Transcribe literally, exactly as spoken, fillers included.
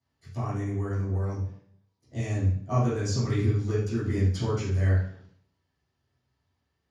find anywhere in the world. And other than somebody who lived through being tortured there.